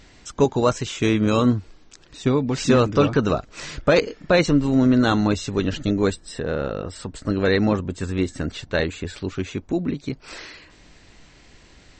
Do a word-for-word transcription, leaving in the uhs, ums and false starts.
Сколько у вас еще имен? Все, больше Все, только два. два. По, по этим двум именам мой сегодняшний гость, собственно говоря, может быть известен читающей и слушающей публике.